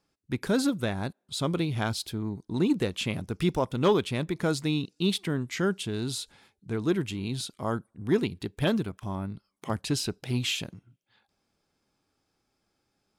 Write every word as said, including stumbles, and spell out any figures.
Because of that, somebody has to lead that chant. The people have to know the chant because the Eastern churches, their liturgies, are really dependent upon participation.